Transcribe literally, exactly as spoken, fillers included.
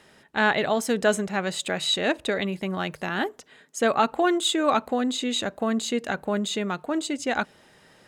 Uh, it also doesn't have a stress shift or anything like that. So, akonshū, akonshish, akonshit, akonshim, akonshitia.